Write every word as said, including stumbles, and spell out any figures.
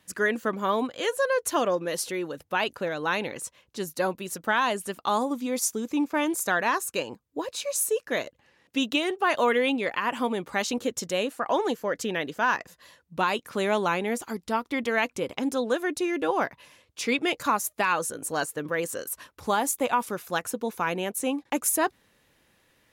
Grin from home isn't a total mystery with Byte Clear aligners. Just don't be surprised if all of your sleuthing friends start asking, what's your secret? Begin by ordering your at-home impression kit today for only fourteen ninety-five. Byte Clear aligners are doctor-directed and delivered to your door. Treatment costs thousands less than braces. Plus, they offer flexible financing, accept